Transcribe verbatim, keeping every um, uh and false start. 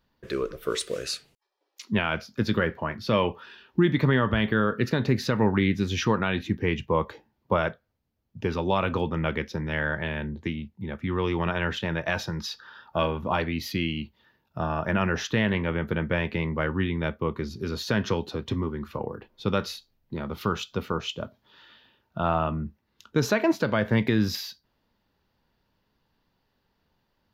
do it in the first place. Yeah, it's it's a great point. So read Becoming Your Banker. It's going to take several reads. It's a short ninety-two page book, but there's a lot of golden nuggets in there. And the, you know, if you really want to understand the essence of I B C uh, and understanding of infinite banking by reading that book is is essential to to moving forward. So that's, you know, the first the first step. Um, the second step, I think, is